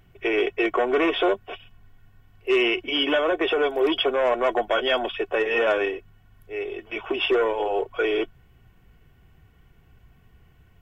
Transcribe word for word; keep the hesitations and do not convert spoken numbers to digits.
eh, el Congreso, eh, y la verdad que ya lo hemos dicho, no no acompañamos esta idea de, eh, de juicio eh,